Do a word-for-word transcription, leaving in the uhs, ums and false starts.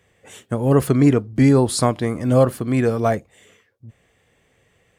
in order for me to build something, in order for me to like